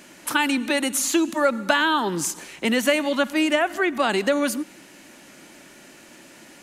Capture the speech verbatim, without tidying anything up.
tiny bit, it super abounds and is able to feed everybody. There was